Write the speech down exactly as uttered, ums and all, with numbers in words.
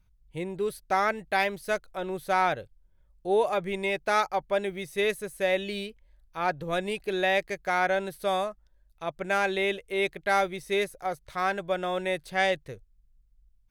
हिन्दुस्तान टाइम्सक अनुसार, ओ अभिनेता अपन विशेष शैली आ ध्वनिक लयक कारणसँ अपना लेल एक टा विशेष स्थान बनओने छथि।